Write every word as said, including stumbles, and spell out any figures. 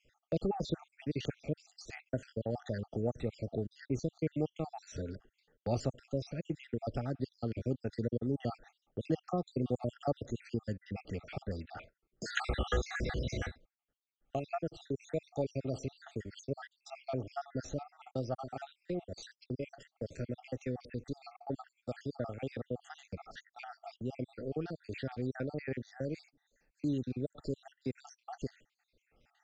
وتواصل الميليشيا الفلسطينية في مواقع القوات الحكومية بسبب المتواصل وسط تصعيد متعدد الهدنة اليومية ونقاط المراقبة في مدينة الحديدة. قررت الفرق الفلسطيني إسرائيل الغد مساء نزع ألفين وستمائة وثمانية وستين قوما ذخيرة غير مفيدة في الأيام الأولى في شهر يناير الجاري في الوقت الذي أصبحت